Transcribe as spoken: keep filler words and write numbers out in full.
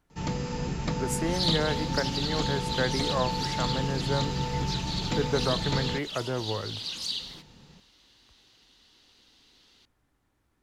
The same year he continued his study of shamanism with the documentary Other World.